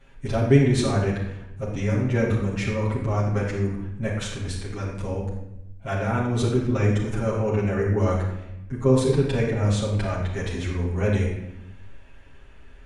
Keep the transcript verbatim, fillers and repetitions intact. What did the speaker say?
It had been decided that the young gentleman should occupy the bedroom next to Mister Glenthorpe, and Anne was a bit late with her ordinary work because it had taken her some time to get his room ready.